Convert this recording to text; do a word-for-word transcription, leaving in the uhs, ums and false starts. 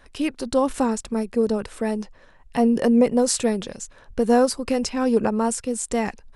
Keep the door fast, my good old friend, and admit no strangers but those who can tell you La Masque is dead.